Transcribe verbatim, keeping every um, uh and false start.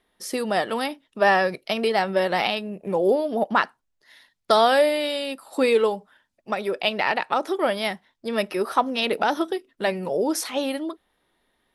siêu mệt luôn ấy, và An đi làm về là An ngủ một mạch tới khuya luôn. Mặc dù An đã đặt báo thức rồi nha, nhưng mà kiểu không nghe được báo thức ấy là ngủ say đến mức